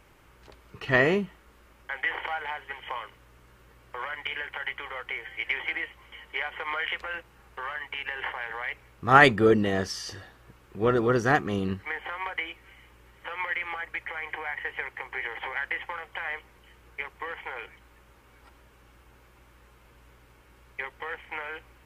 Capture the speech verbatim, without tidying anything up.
Okay. And this file has been found. Run D L L thirty-two dot E X E. Do you see this? You have some multiple run D L L file, right? My goodness. What what does that mean? I mean somebody somebody might be trying to access your computer. So at this point of time, your personal your personal